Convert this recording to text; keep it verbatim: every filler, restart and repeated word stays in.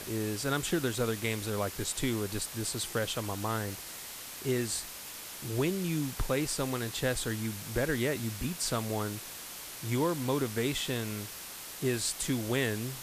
is, and I'm sure there's other games that are like this too, it just this is fresh on my mind, is when you play someone in chess, or you, better yet, you beat someone, your motivation is to win,